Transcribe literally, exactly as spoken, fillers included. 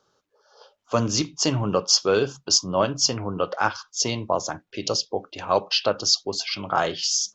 Von siebzehnhundertzwölf bis neunzehnhundertachtzehn war Sankt Petersburg die Hauptstadt des Russischen Reichs.